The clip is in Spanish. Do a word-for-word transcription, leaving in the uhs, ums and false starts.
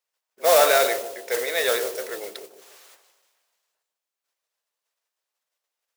No, dale, dale, termina y ahorita te pregunto.